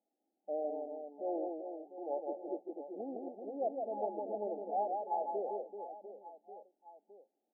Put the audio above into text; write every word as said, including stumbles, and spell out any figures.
And so, you know, if, if, if we, we have someone dependent on God out there,